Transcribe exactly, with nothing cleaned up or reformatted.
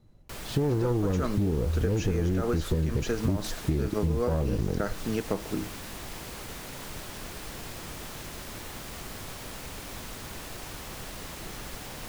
Do pociągu, które przejeżdżały z hukiem przez most, wywoływał strach i niepokój.